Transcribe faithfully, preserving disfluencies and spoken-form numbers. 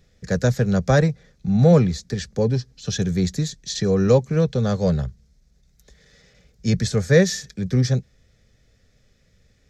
Κατάφερε να πάρει μόλις τρεις πόντους στο σερβίς της σε ολόκληρο τον αγώνα. Οι επιστροφές λειτουργήσαν